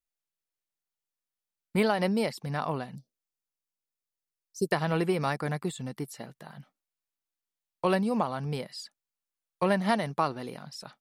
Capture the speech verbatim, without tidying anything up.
Millainen mies minä olen? Sitä hän oli viime aikoina kysynyt itseltään. Olen Jumalan mies. Olen hänen palvelijansa,